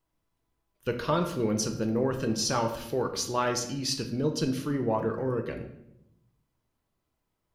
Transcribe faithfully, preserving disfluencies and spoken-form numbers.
The confluence of the North and South Forks lies east of Milton Freewater, Oregon.